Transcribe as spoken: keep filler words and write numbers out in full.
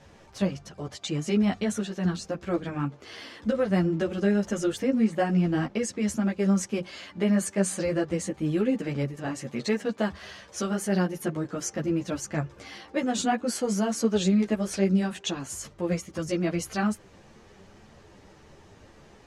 Трейд од чија земја ја слушате нашата програма. Добар ден, добродојдовте за уште едно издание на Ес Би Ес на македонски. Денеска среда десети јули две илјади дваесет и четврта, со вас е Радица Бојковска-Димитровска. Веднаш накусо за содржините во следниот час. Повестите од земјава и странство